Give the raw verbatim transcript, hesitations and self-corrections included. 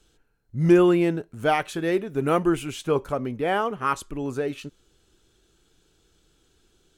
million vaccinated. The numbers are still coming down. Hospitalization